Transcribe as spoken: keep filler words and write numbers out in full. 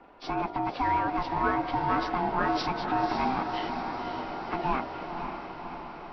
so that the material is more to less than one sixteenth of an inch. Again.